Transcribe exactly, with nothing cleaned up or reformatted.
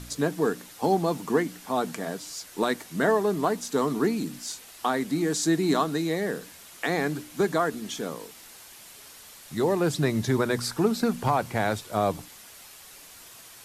Network, home of great podcasts like Marilyn Lightstone Reads, Idea City on the Air, and The Garden Show. You're listening to an exclusive podcast of